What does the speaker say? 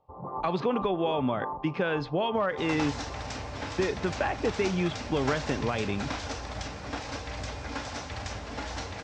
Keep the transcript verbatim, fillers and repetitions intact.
I was going to go Walmart because Walmart is the the fact that they use fluorescent lighting